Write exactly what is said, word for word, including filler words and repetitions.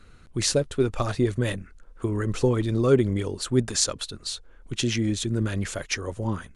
We slept with a party of men who were employed in loading mules with this substance, which is used in the manufacture of wine.